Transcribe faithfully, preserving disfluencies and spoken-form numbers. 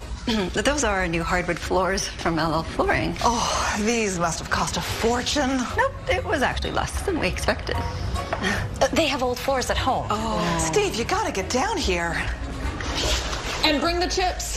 Those are our new hardwood floors from L L Flooring. Oh, these must have cost a fortune. Nope, it was actually less than we expected. They have old floors at home. Oh, Steve, you gotta get down here. And bring the chips.